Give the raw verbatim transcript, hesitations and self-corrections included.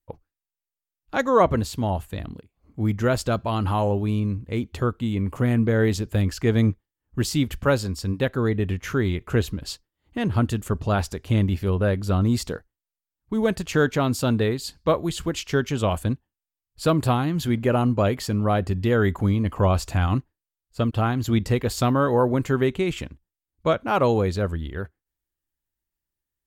I grew up in a small family. We dressed up on Halloween, ate turkey and cranberries at Thanksgiving, received presents and decorated a tree at Christmas, and hunted for plastic candy-filled eggs on Easter. We went to church on Sundays, but we switched churches often. Sometimes we'd get on bikes and ride to Dairy Queen across town. Sometimes we'd take a summer or winter vacation, but not always every year.